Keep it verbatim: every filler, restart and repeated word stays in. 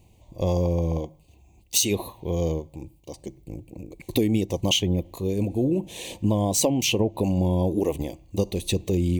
всех, так сказать, кто имеет отношение к эм гэ у на самом широком уровне. Да, то есть это и